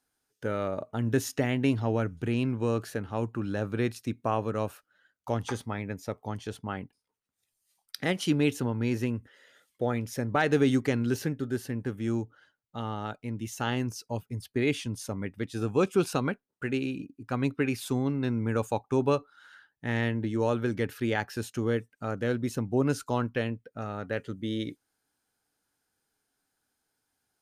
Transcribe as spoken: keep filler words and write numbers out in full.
The understanding how our brain works and how to leverage the power of conscious mind and subconscious mind. And she made some amazing points. And by the way, you can listen to this interview uh, in the Science of Inspiration Summit, which is a virtual summit pretty coming pretty soon in mid of October. And you all will get free access to it. Uh, there will be some bonus content uh, that will be